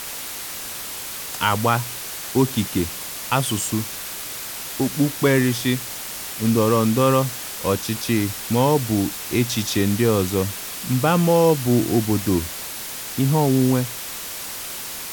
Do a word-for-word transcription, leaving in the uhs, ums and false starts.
agba, okike, asụsụ, okpukperechi, ndọrọ ndọrọ ọchịchị ma ọ bụ echiche ndị ọzọ, mba ma ọ bụ obodo, ihe onwunwe.